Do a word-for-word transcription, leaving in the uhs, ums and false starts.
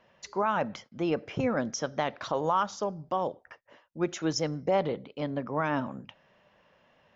described the appearance of that colossal bulk which was embedded in the ground.